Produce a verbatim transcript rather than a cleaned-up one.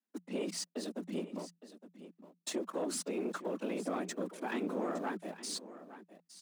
The peace is of the people. Too closely and coldly do I talk for anger or rabbits.